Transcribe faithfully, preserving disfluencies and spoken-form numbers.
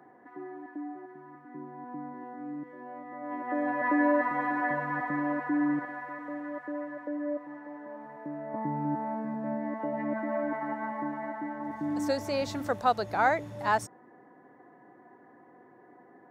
Association for Public Art asked